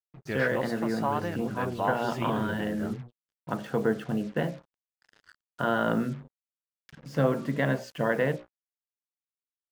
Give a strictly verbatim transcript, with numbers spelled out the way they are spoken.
They're interviewing Lucy Hofstra on October twenty-fifth. Um, so to get us started,